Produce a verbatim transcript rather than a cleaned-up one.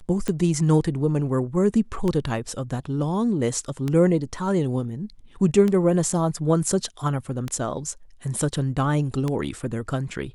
Both of these noted women were worthy prototypes of that long list of learned Italian women who during the Renaissance won such honor for themselves and such undying glory for their country.